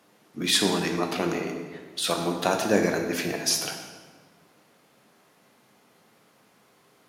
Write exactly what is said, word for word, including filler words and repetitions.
Vi sono dei matronei sormontati da grandi finestre.